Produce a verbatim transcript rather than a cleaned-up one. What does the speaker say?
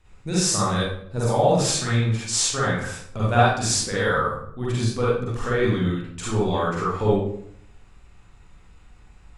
This sonnet has all the strange strength of that despair which is but the prelude to a larger hope.